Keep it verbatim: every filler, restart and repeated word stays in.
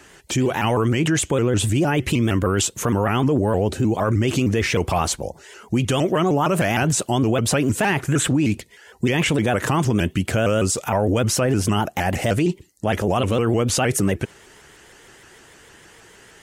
To our Major Spoilers V I P members from around the world who are making this show possible. We don't run a lot of ads on the website. In fact, this week, we actually got a compliment because our website is not ad heavy like a lot of other websites, and they